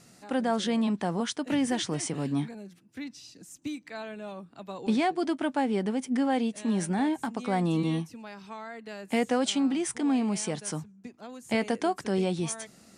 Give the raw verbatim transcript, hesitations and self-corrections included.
продолжением того, что произошло сегодня. Я буду проповедовать, говорить, не знаю, о поклонении. Это очень близко моему сердцу. Это то, кто я есть.